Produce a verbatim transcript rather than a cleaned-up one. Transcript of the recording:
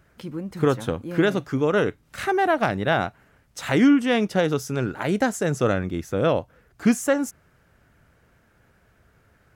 기분 들죠. 그렇죠. 예. 그래서 그거를 카메라가 아니라 자율주행차에서 쓰는 라이다 센서라는 게 있어요. 그 센서